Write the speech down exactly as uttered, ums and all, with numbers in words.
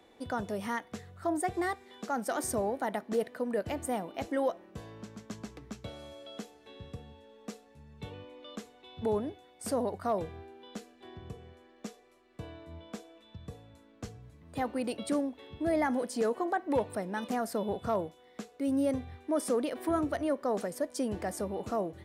khi còn thời hạn, không rách nát, còn rõ số và đặc biệt không được ép dẻo, ép lụa. bốn. Sổ hộ khẩu. Theo quy định chung, người làm hộ chiếu không bắt buộc phải mang theo sổ hộ khẩu. Tuy nhiên, một số địa phương vẫn yêu cầu phải xuất trình cả sổ hộ khẩu